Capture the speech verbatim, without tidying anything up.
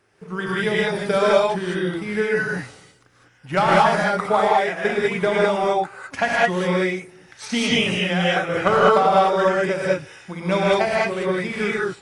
reveal himself to Peter. John had quietly, we don't know textually seen him yet, but heard about it already, because we know textually Peter